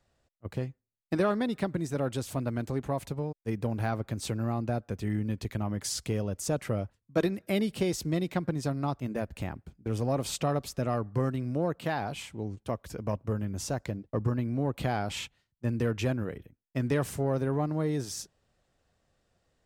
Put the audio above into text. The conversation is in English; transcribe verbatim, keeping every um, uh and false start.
Okay. And there are many companies that are just fundamentally profitable. They don't have a concern around that, that their unit economics scale, et cetera. But in any case, many companies are not in that camp. There's a lot of startups that are burning more cash. We'll talk about burn in a second, are burning more cash than they're generating. And therefore, their runway is